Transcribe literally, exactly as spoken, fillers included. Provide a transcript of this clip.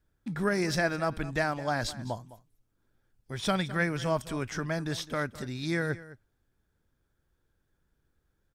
Gray has had an up and down last month, where Sonny Gray was off to a tremendous start to the year.